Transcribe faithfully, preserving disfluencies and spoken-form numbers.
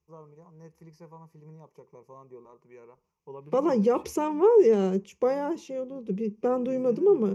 ya. Netflix'e falan filmini yapacaklar falan diyorlardı bir ara. Olabilir Valla mi öyle bir şey? yapsam var ya bayağı şey olurdu. Bir, ben duymadım ama